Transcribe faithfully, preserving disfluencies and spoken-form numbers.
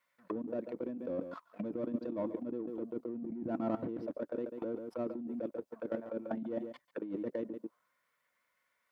दोन तारखेपर्यंत उमेदवारांच्या लॉगिन मध्ये उपलब्ध करून दिली जाणार आहे. अशा प्रकारे क्लर्कचा अजून निकाल प्रसिद्ध करण्यात आला नाहीये. तर येत्या काही